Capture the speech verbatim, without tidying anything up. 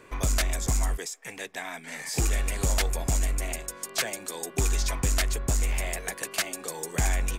Bands on my wrist and the diamonds. Who that nigga over on that net? Chain go, bullets jumping at your bucket hat like a Kango. Riding